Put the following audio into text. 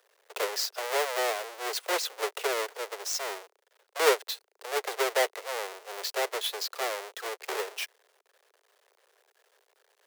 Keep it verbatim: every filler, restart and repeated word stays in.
case, a young man who was forcibly carried over the sea lived to make his way back to England and establish his claim to a peerage.